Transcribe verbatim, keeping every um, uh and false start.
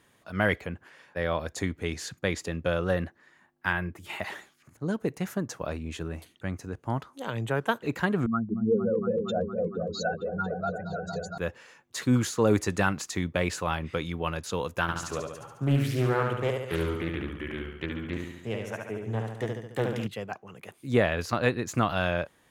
American. They are a two-piece based in Berlin. And yeah, a little bit different to what I usually bring to the pod. Yeah, I enjoyed that. It kind of reminded me a little bit of Saturday Night, but I think that's just the too slow to dance to bass line, but you want to sort of dance to it. Moves you around a bit. Yeah, exactly. No, don't, don't D J that one again. Yeah, it's not, it's not a